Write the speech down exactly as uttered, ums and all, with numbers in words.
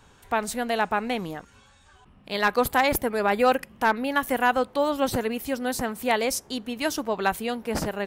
expansión de la pandemia. En la costa este, Nueva York también ha cerrado todos los servicios no esenciales y pidió a su población que se